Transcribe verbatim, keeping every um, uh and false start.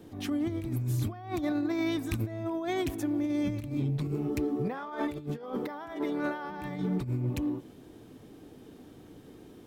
Trees swaying leaves as they wave to me. Now I need your guiding light.